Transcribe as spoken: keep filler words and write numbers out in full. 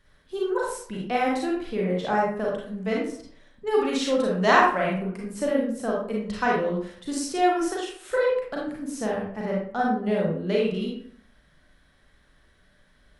He must be heir to a peerage, I have felt convinced. Nobody short of that rank would consider himself entitled to stare with such frank unconcern at an unknown lady.